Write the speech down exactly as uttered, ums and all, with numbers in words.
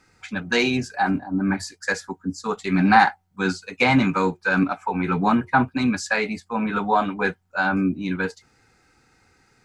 of these, and, and the most successful consortium in that was again involved um, a Formula One company, Mercedes Formula One, with um, the University